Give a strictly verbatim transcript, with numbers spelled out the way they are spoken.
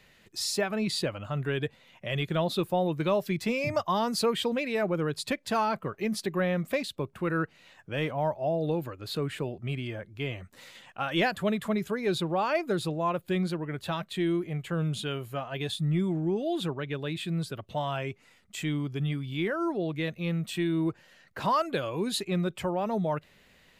seventy-seven hundred. And you can also follow the Golfi team on social media, whether it's TikTok or Instagram, Facebook, Twitter. They are all over the social media game. Uh, yeah, twenty twenty-three has arrived. There's a lot of things that we're going to talk to in terms of, uh, I guess, new rules or regulations that apply to the new year. We'll get into condos in the Toronto market.